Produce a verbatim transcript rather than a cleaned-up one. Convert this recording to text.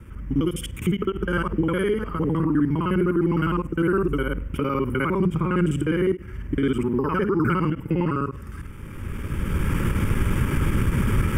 Let's keep it that way. I want to remind everyone out there that uh, Valentine's Day is right around the corner.